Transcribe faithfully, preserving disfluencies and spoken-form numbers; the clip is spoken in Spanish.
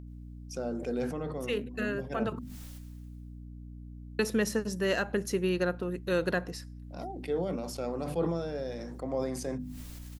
O sea, el teléfono con... Sí, eh, cuando... Tres meses de Apple T V gratu- eh, gratis. Ah, qué bueno. O sea, una forma de como de incentivar